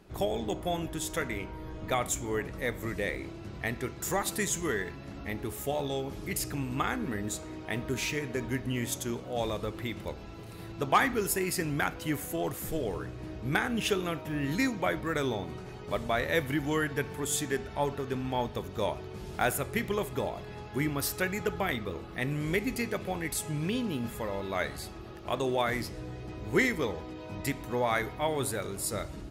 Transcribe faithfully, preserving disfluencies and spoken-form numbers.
called upon to study God's Word every day and to trust His Word and to follow its commandments and to share the good news to all other people. The Bible says in Matthew four four, "Man shall not live by bread alone, but by every word that proceedeth out of the mouth of God." As a people of God, we must study the Bible and meditate upon its meaning for our lives. Otherwise, we will deprive ourselves